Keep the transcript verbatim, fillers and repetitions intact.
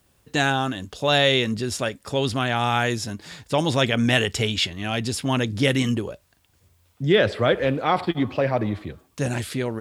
down and play and just like close my eyes. And it's almost like a meditation. You know, I just want to get into it. Yes, right. And after you play, how do you feel? Then I feel